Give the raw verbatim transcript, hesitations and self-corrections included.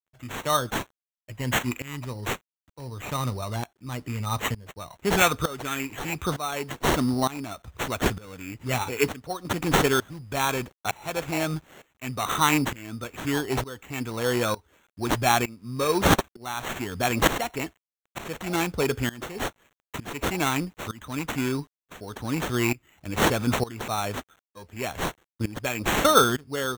he starts against the Angels over Schanuel. That might be an option as well. Here's another pro, Johnny. He provides some lineup flexibility. Yeah. It's important to consider who batted ahead of him and behind him, but here is where Candelario was batting most last year. Batting second, fifty-nine plate appearances, two sixty-nine, three twenty-two, four twenty-three, and a seven forty-five O P S. When he was batting third, where